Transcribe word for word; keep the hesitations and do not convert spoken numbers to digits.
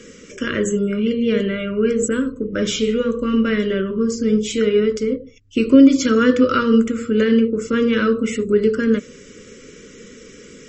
Katika azimio hili yanayoweza kubashiriwa kwamba yanaruhusu nchi yoyote, kikundi cha watu au mtu fulani kufanya au kushughulika na